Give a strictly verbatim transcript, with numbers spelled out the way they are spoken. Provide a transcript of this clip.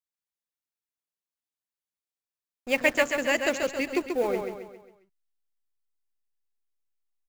Я хотел сказать то, что ты тупой.